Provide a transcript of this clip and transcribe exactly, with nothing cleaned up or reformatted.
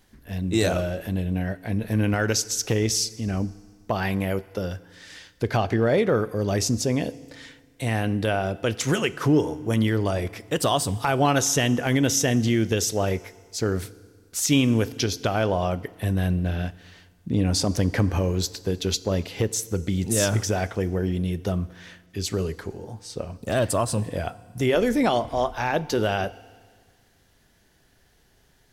And yeah. uh, and in our and in an artist's case, you know, buying out the the copyright or, or licensing it. And uh, but it's really cool when you're like, it's awesome. I want to send. I'm going to send you this like sort of scene with just dialogue, and then uh, you know, something composed that just like hits the beats yeah. exactly where you need them is really cool. So yeah, it's awesome. Yeah. The other thing I'll I'll add to that